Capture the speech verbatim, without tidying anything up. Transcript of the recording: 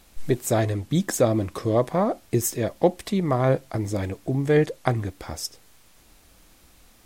Mit seinem biegsamen Körper ist er optimal an seine Umwelt angepasst.